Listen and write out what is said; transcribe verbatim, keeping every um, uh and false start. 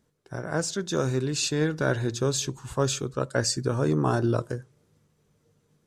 در عصر جاهلی شعر در حجاز شکوفا شد و قصیدههای معلقه